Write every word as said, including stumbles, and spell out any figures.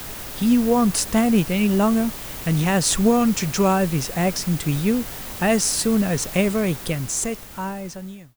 He won't stand it any longer, and he has sworn to drive his axe into you as soon as ever he can set eyes on you.